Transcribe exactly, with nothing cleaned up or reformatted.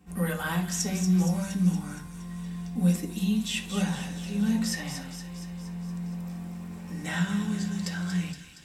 relaxing more and more with each breath you exhale. Now is the time